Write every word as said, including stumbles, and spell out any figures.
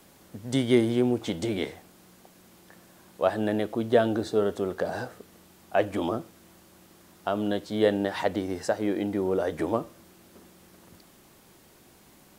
dige yi mu ci dige wax na ne ku jàng suratul kahf ajjuma am na ci yenn xadiis yi sax yu indiwul ajjuma